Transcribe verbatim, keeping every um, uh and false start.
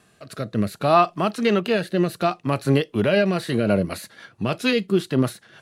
使ってますか？まつげのケアしてますか？まつげ羨ましがられます。まつエクしてます。